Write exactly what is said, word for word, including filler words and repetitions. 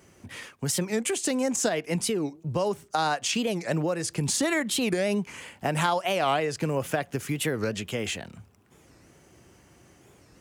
with some interesting insight into both uh, cheating and what is considered cheating and how A I is going to affect the future of education.